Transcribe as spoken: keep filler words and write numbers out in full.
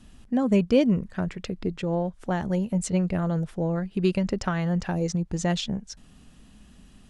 No, they didn't, contradicted Joel flatly, and sitting down on the floor, he began to tie and untie his new possessions.